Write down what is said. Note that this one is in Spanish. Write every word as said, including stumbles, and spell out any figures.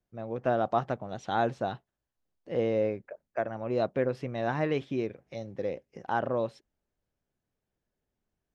Me gusta la pasta con la salsa, eh, ca- carne molida, pero si me das a elegir entre arroz,